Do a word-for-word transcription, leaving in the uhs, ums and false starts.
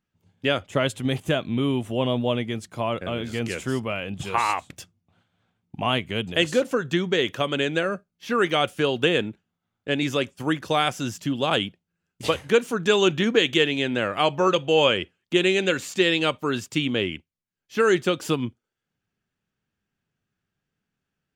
Yeah. Tries to make that move one-on-one against Cod- uh, against Trouba and just popped. My goodness. And good for Dubé coming in there. Sure, he got filled in, and he's like three classes too light. But good for Dylan Dubé getting in there. Alberta boy getting in there, standing up for his teammate. Sure, he took some